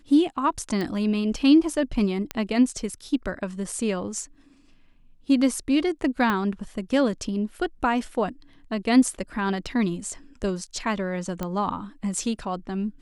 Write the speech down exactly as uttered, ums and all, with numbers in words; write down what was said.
He obstinately maintained his opinion against his keeper of the seals. He disputed the ground with the guillotine foot by foot against the crown attorneys, those chatterers of the law, as he called them,